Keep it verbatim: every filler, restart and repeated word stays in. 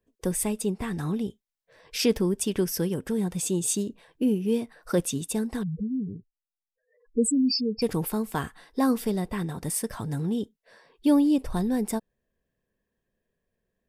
都塞进大脑里，试图记住所有重要的信息、预约和即将到来的任务。不幸的是，这种方法浪费了大脑的思考能力，用一团乱糟